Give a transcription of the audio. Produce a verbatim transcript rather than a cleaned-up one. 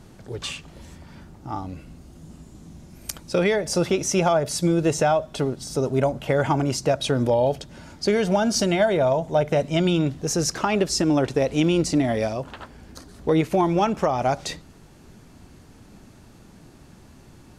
which, um, so here, so see how I've smoothed this out to, so that we don't care how many steps are involved. So here's one scenario, like that imine, this is kind of similar to that imine scenario, where you form one product,